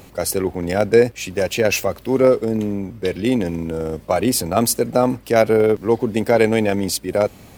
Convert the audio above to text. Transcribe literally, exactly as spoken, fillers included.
Castelul Huniade și de aceeași factură în Berlin, în Paris, în Amsterdam, chiar locuri din care noi ne-am inspirat